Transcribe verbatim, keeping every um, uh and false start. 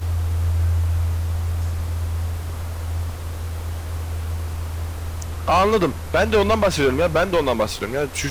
Anladım. Ben de ondan bahsediyorum ya. Ben de ondan bahsediyorum ya. Şu